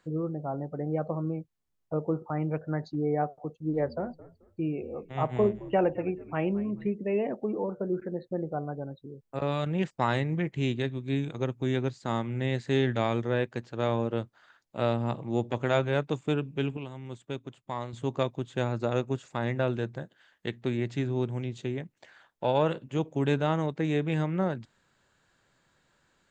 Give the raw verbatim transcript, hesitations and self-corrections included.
जरूर निकालने पड़ेंगे, या तो हमें अ, कोई फाइन रखना चाहिए या कुछ भी ऐसा कि अ, हम्म आपको हम्म। क्या लगता है कि फाइन ठीक रहेगा या कोई और सोल्यूशन इसमें निकालना जाना चाहिए? अ, नहीं, फाइन भी ठीक है, क्योंकि अगर कोई अगर सामने से डाल रहा है कचरा और अ, वो पकड़ा गया तो फिर बिल्कुल हम उस पर कुछ पाँच सौ का कुछ या हजार का कुछ फाइन डाल देते हैं। एक तो ये चीज हो, होनी चाहिए। और जो कूड़ेदान होते हैं ये भी हम ना